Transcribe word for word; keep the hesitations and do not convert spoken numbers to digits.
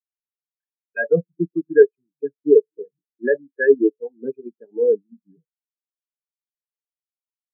La densité de population du quartier est faible, l'habitat y étant majoritairement individuel.